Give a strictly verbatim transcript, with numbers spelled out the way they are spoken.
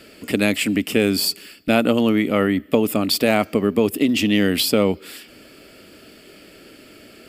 connection because not only are we both on staff, but we're both engineers. So